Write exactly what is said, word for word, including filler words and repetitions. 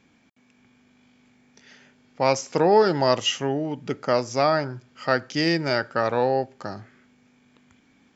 Построй маршрут до Казань хоккейная коробка.